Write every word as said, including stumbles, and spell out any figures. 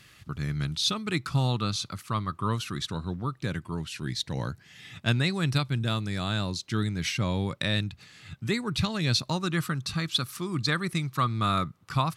And somebody called us from a grocery store who worked at a grocery store, and they went up and down the aisles during the show, and they were telling us all the different types of foods, everything from uh, cough